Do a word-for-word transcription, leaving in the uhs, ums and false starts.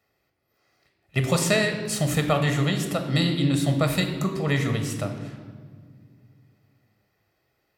Les procès sont faits par des juristes, mais ils ne sont pas faits que pour les juristes.